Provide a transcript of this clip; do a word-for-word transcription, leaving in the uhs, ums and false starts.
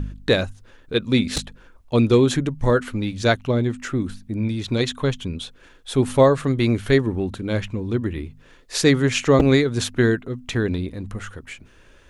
death, at least, on those who depart from the exact line of truth in these nice questions, so far from being favorable to national liberty, savors strongly of the spirit of tyranny and proscription.